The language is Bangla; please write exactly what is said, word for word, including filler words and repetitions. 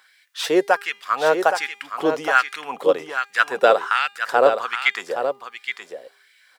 সে তাকে ভাঙা কাচের টুকরো দিয়ে আক্রমণ করে যাতে তার হাত খারাপ ভাবে কেটে যায় খারাপ ভাবে কেটে যায়